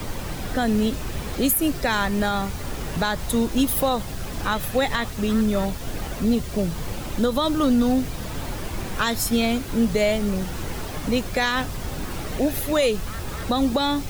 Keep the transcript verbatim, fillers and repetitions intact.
Kani, isinka na batu ifo afwe akbinyon nikun. Novembre nous afien nde nous. Nika ufwe bang bang